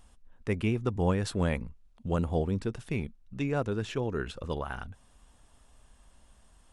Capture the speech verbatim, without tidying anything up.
They gave the boy a swing, one holding to the feet, the other the shoulders of the lad.